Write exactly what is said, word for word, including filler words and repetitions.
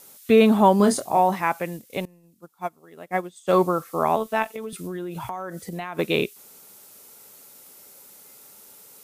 being homeless all happened in recovery. Like, I was sober for all of that. It was really hard to navigate.